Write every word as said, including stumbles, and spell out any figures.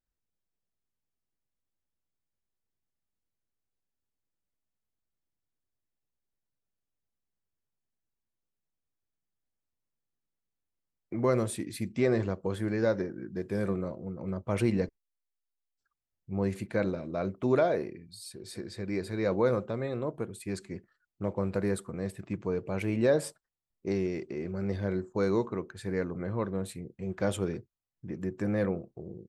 Bueno, si, si tienes la posibilidad de, de- de tener una, una, una parrilla, modificar la, la altura, eh, se- se- sería, sería bueno también, ¿no? Pero si es que no contarías con este tipo de parrillas, eh, eh, manejar el fuego creo que sería lo mejor, ¿no? Si en caso de, de, de tener un,